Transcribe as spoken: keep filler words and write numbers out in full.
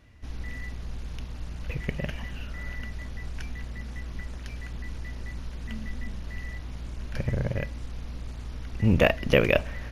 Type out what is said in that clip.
Figured it. Parrot. There we go.